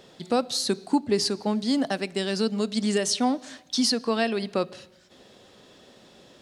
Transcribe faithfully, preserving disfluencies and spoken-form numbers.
Le hip-hop se couple et se combine avec des réseaux de mobilisation qui se corrèlent au hip-hop.